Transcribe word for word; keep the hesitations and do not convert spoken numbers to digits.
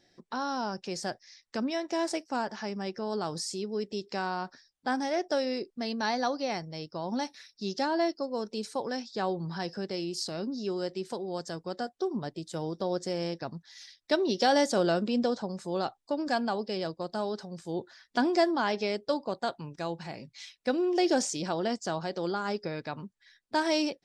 啊，其實咁樣加息法係咪個樓市會跌㗎？但係咧，對未買樓嘅人嚟講咧，而家咧嗰個跌幅咧又唔係佢哋想要嘅跌幅，就覺得都唔係跌咗好多啫咁。咁而家咧就兩邊都痛苦啦，供緊樓嘅又覺得好痛苦，等緊買嘅都覺得唔夠平。咁呢個時候咧就喺度拉鋸咁。但係